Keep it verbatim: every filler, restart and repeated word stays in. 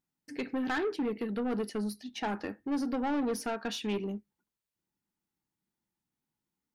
Українських мігрантів, яких доводиться зустрічати, незадоволені Саакашвілі.